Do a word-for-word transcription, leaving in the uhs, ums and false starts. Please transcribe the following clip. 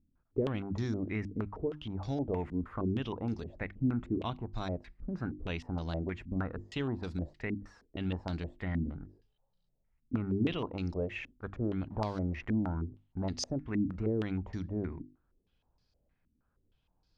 Daring do is a quirky holdover from Middle English that came to occupy its present place in the language by a series of mistakes and misunderstandings. In Middle English, the term daring doen meant simply daring to do.